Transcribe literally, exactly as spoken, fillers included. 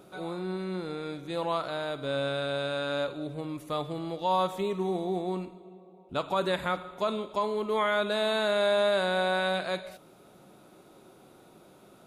أنذر آباؤهم فهم غافلون لقد حق القول على أكثر